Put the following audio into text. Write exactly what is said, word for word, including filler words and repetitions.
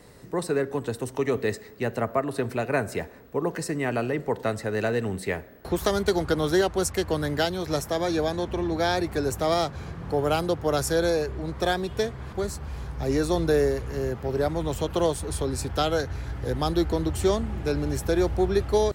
proceder contra estos coyotes y atraparlos en flagrancia, por lo que señala la importancia de la denuncia. Justamente con que nos diga pues que con engaños la estaba llevando a otro lugar y que le estaba cobrando por hacer eh, un trámite, pues ahí es donde eh, podríamos nosotros solicitar eh, mando y conducción del Ministerio Público.